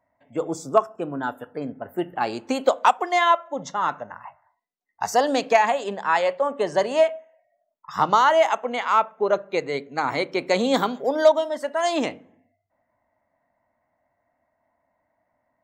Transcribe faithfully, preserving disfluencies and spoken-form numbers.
जो उस वक्त के मुनाफिकीन पर फिट आई थी। तो अपने आप को झांकना है। असल में क्या है, इन आयतों के जरिए हमारे अपने आप को रख के देखना है कि कहीं हम उन लोगों में से तो नहीं हैं